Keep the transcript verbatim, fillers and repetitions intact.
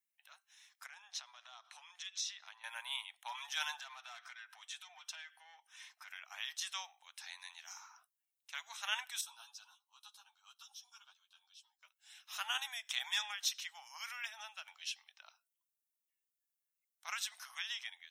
그런 자마다 범죄치 아니하나니 범죄하는 자마다 그를 보지도 못하였고 그를 알지도 못하였느니라. 결국 하나님께서 난 자는 어떻다는 거예요? 어떤 증거를 가지고 있다는 것입니까? 하나님의 계명을 지키고 의를 행한다는 것입니다. 바로 지금 그걸 얘기하는 거예요.